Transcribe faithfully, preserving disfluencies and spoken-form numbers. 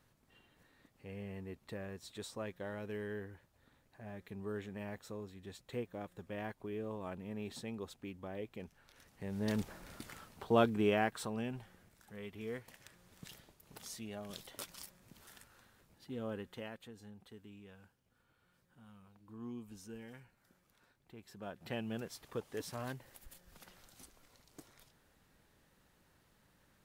and it uh, it's just like our other uh, conversion axles. You just take off the back wheel on any single speed bike and and then plug the axle in right here. See how it see how it attaches into the uh, uh, grooves there. Takes about ten minutes to put this on.